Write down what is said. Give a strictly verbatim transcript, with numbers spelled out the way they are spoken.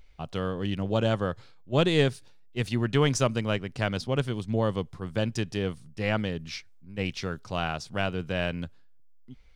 or, or you know, whatever. What if if you were doing something like the chemist? What if it was more of a preventative damage nature class rather than